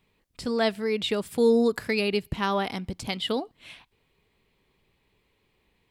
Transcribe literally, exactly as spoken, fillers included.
to leverage your full creative power and potential.